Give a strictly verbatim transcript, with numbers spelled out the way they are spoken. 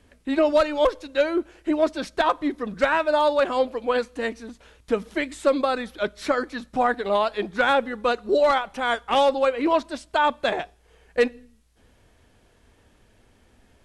You know what he wants to do? He wants to stop you from driving all the way home from West Texas to fix somebody's, a church's parking lot and drive your butt wore out tired all the way. He wants to stop that. And